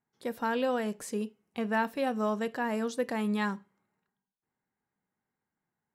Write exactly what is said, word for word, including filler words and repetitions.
Κεφάλαιο έξι, εδάφια δώδεκα έως δεκαεννιά.